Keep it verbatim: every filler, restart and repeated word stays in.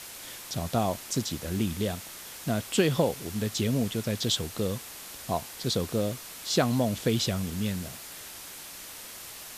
找到自己的力量。那最后我们的节目就在这首歌，好，这首歌《向梦飞翔》里面呢，